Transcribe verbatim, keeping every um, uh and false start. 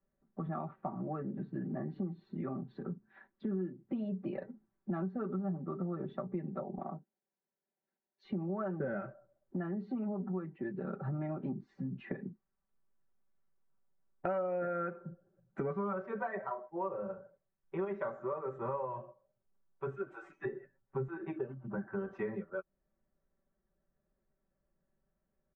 我想要访问就是男性使用者，就是第一点，男厕不是很多都会有小便斗吗？请问，对啊，男性会不会觉得很没有隐私权？呃，怎么说呢？现在好多了，因为小时候的时候，不是只是不是一个一直的隔间，有没有？